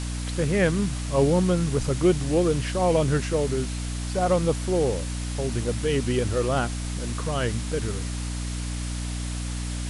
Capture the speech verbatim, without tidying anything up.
To him, a woman with a good woolen shawl on her shoulders sat on the floor, holding a baby in her lap and crying bitterly.